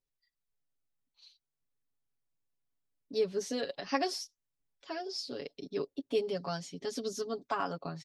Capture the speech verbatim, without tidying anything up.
也不是，它跟它跟水有一点点关系，但是不是这么大的关系。